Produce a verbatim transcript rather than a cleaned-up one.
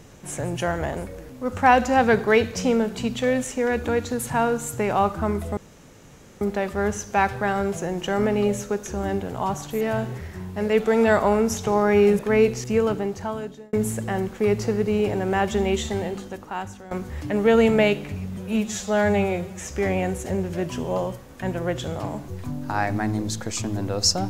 in German. We're proud to have a great team of teachers here at Deutsches Haus. They all come from diverse backgrounds in Germany, Switzerland, and Austria. And they bring their own stories, a great deal of intelligence and creativity and imagination into the classroom, and really make each learning experience individual and original. Hi, my name is Christian Mendoza.